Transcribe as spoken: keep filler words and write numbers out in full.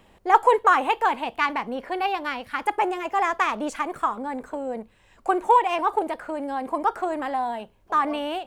แล้วคุณปล่อยให้เกิดเหตุการณ์แบบนี้ขึ้นได้ยังไงคะจะเป็นยังไงก็แล้วแต่ดิฉันขอเงินคืนคุณพูดเองว่าคุณจะคืนเงินคุณก็คืนมาเลยตอนนี้